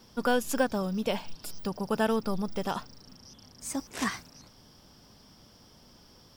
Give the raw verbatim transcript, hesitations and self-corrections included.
向かう姿を見てきっとここだろうと思ってた。そっか。